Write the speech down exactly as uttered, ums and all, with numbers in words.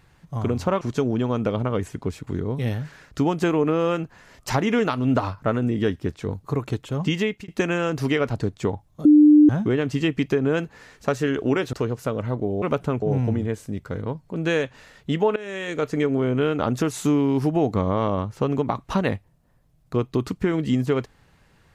그런 어. 철학 국정 운영한다가 하나가 있을 것이고요. 예. 두 번째로는 자리를 나눈다라는 얘기가 있겠죠. 그렇겠죠. 디제이피 때는 두 개가 다 됐죠. 네? 왜냐하면 디제이피 때는 사실 올해 저 협상을 하고 그걸 바탕으로 음. 고민했으니까요. 그런데 이번에 같은 경우에는 안철수 후보가 선거 막판에 그것도 투표용지 인쇄가